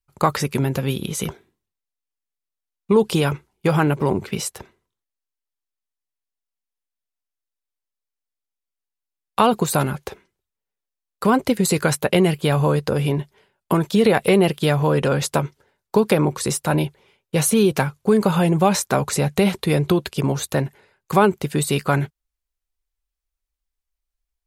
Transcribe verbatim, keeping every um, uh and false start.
kaksikymmentäviisi. Lukija Johanna Blomqvist. Alkusanat. Kvanttifysiikasta energiahoitoihin on kirja energiahoidoista, kokemuksistani ja siitä, kuinka hain vastauksia tehtyjen tutkimusten, kvanttifysiikan